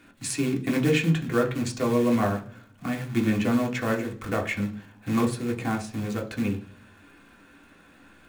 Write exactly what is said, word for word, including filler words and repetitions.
You see, in addition to directing Stella Lamar, I have been in general charge of production, and most of the casting is up to me.